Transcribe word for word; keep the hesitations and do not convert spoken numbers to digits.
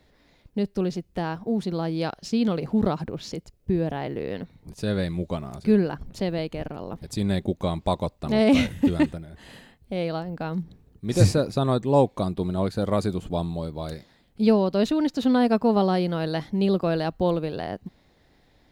nyt tuli sitten tämä uusi laji ja siinä oli hurahdus sit pyöräilyyn. Se vei mukanaan. Sit. Kyllä, se vei kerralla. Et sinne ei kukaan pakottanut ei. tai työntänyt. Ei lainkaan. Miten sä sanoit loukkaantuminen, oliko se rasitusvammoja vai? Joo, toi suunnistus on aika kova laji noille nilkoille ja polville. Et